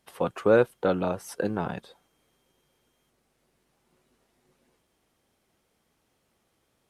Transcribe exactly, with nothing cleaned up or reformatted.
for twelve dollars a night.